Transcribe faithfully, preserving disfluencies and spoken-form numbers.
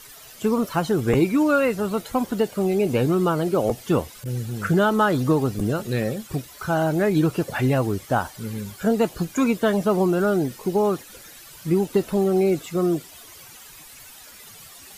지금 사실 외교에 있어서 트럼프 대통령이 내놓을 만한 게 없죠. 음흠. 그나마 이거거든요. 네. 북한을 이렇게 관리하고 있다. 음흠. 그런데 북쪽 입장에서 보면은 그거 미국 대통령이 지금